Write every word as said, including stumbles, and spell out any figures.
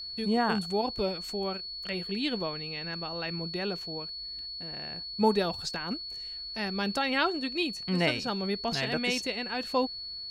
natuurlijk ja. ontworpen voor reguliere woningen en hebben allerlei modellen voor uh, model gestaan. Uh, maar een tiny house natuurlijk niet. Dus nee. dat is allemaal weer passen nee, en meten is... en uitfocussen.